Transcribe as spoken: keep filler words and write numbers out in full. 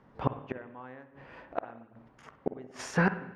part of Jeremiah, um, with Sam